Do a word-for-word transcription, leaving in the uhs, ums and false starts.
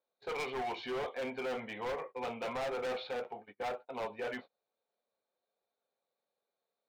Aquesta resolució entra en vigor l'endemà d'haver-se publicat en el Diari Oficial.